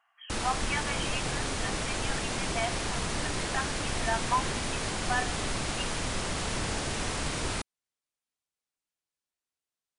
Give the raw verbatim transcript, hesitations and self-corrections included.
L'ancien régime, la seigneurie des Maîtres, faisait partie de la branche épiscopale de Toulouse.